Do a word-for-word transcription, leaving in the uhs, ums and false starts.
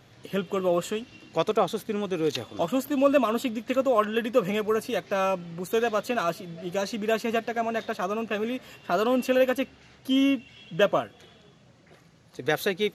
Help করবে অবশ্যই। কতটা অস্বস্তির মধ্যে রয়েছে এখন? অস্বস্তির মধ্যে মানসিক দিক থেকে তো অলরেডি তো ভেঙে পড়েছি। একটা বুঝতে পারছেন আশি একাশি বিরাশি হাজার টাকা মানে একটা সাধারণ ফ্যামিলি সাধারণ ছেলের কাছে কি ব্যাপার। ব্যবসায় কি